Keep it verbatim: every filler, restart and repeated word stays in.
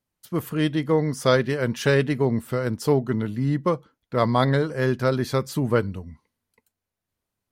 Befriedigung sei die Entschädigung für entzogene Liebe, der Mangel elterlicher Zuwendung.